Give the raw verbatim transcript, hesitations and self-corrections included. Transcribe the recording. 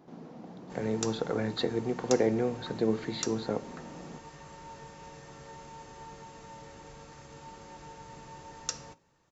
And it was when I checked the new profile, I knew something fishy was up.